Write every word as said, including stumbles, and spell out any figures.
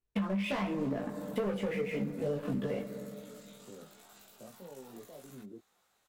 非常的善意的，这个确实是你觉得很对。对，然后我到底你的